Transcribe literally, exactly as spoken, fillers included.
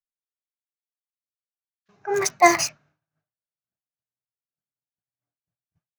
¿Cómo estás?